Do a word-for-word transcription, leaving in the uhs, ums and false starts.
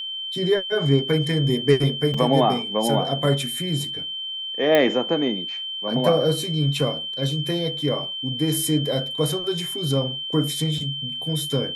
Queria ver para entender bem, para Vamos entender lá, bem, vamos sabe, a lá. parte física. É, exatamente. Vamos Então é lá. o seguinte, ó, a gente tem aqui, ó, o D C, a equação da difusão, coeficiente constante.